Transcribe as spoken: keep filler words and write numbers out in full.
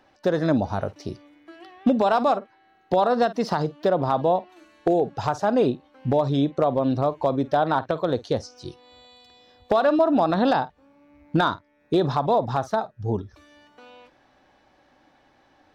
जड़े महारथी। मु बराबर परजाति साहित्यर भाव और भाषा नहीं बही प्रबंध कविता नाटक लिखि आसी। परे मोर मन है ना ए भाव भाषा भूल।